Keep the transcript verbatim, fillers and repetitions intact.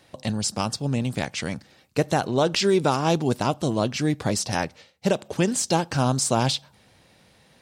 and responsible manufacturing. Get that luxury vibe without the luxury price tag. Hit up quince.com slash